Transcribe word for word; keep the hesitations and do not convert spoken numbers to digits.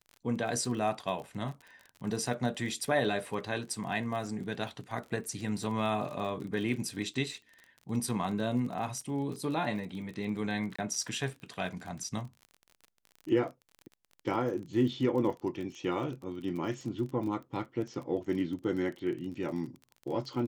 und da ist Solar drauf, ne? Und das hat natürlich zweierlei Vorteile. Zum einen mal sind überdachte Parkplätze hier im Sommer äh, überlebenswichtig und zum anderen hast du Solarenergie, mit denen du dein ganzes Geschäft betreiben kannst, ne? Ja, da sehe ich hier auch noch Potenzial. Also die meisten Supermarktparkplätze, auch wenn die Supermärkte irgendwie am Ortsrand